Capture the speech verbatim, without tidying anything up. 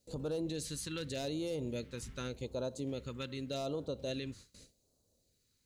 ख़बरनि जो सिलसिलो जारी है। हिन वक़्त असीं तव्हांखे कराची में ख़बर ॾींदा हलूं त तइलीम